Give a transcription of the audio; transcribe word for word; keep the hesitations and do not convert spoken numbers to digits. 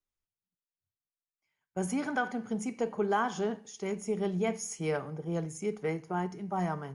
Basierend auf dem Prinzip der Collage stellt sie Reliefs her und realisiert weltweit Environments.